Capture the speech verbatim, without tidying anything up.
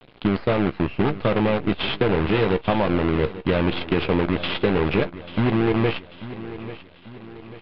İnsan nüfusunun tarıma geçişten önce ya da tam anlamıyla yerleşik yaşama geçişten önce yirmi yirmi beş